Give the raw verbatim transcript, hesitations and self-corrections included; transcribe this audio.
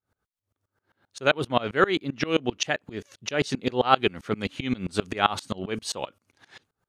So that was my very enjoyable chat with Jason Ilargan from the Humans of the Arsenal website.